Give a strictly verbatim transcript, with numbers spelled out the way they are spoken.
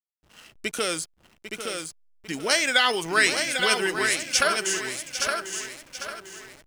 Because because the way that I was raised, whether it was church, church, church.